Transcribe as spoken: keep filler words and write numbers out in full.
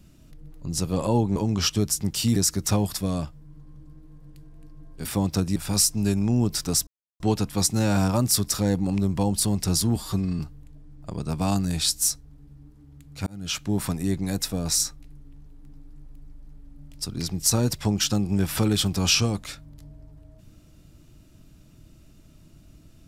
unsere Augen umgestürzten Kieles getaucht war. Wir unter die fassten den Mut, das Boot etwas näher heranzutreiben, um den Baum zu untersuchen, aber da war nichts. Keine Spur von irgendetwas. Zu diesem Zeitpunkt standen wir völlig unter Schock.